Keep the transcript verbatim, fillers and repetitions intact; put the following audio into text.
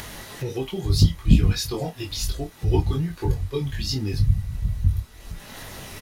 On retrouve aussi plusieurs restaurants et bistrots reconnus pour leur bonne cuisine maison.